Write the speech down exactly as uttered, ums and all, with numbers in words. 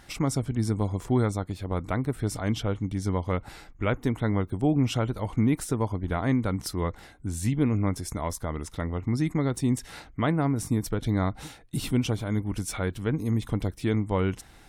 Schmeißer für diese Woche. Vorher sage ich aber danke fürs Einschalten diese Woche. Bleibt dem Klangwald gewogen, schaltet auch nächste Woche wieder ein, dann zur siebenundneunzigsten Ausgabe des Klangwald Musikmagazins. Mein Name ist Nils Bettinger. Ich wünsche euch eine gute Zeit. Wenn ihr mich kontaktieren wollt,